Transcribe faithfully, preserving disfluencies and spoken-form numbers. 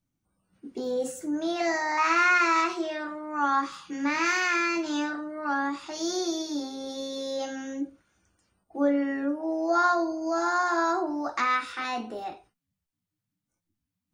Bismillahirrahmanirrahim. Qul huwallahu ahad.